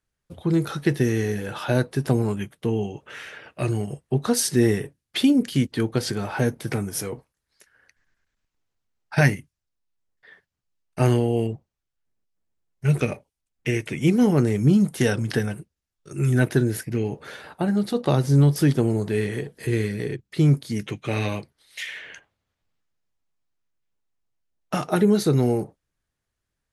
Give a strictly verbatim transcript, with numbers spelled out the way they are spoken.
ここにかけて流行ってたものでいくと、あの、お菓子で、ピンキーっていうお菓子が流行ってたんですよ。はい。あの、なんか、えっと、今はね、ミンティアみたいな、になってるんですけど、あれのちょっと味のついたもので、えー、ピンキーとか、あ、ありました。あの、